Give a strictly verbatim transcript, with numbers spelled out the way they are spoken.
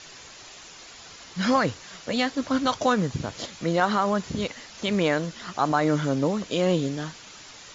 Ой, приятно познакомиться. Меня зовут Семен, а мою жену Ирина.